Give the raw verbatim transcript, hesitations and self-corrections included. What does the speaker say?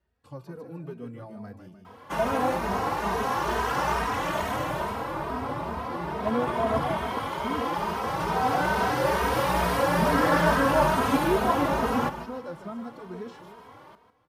خاطر اون به دنیا اومدی. شاید اصلا حتی بهش